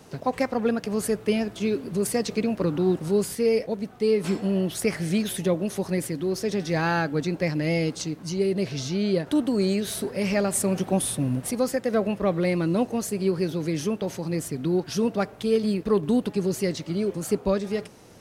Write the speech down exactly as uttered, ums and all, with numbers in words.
Qualquer problema que você tenha de você adquirir um produto, você obteve um serviço de algum fornecedor, seja de água, de internet, de energia, tudo isso é relação de consumo. Se você teve algum problema, não conseguiu resolver junto ao fornecedor, junto àquele produto que você adquiriu, você pode vir aqui